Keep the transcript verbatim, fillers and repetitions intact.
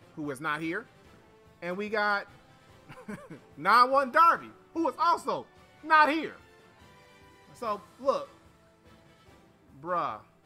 who is not here. And we got nine one Darby, who is also not here. So, look, bruh,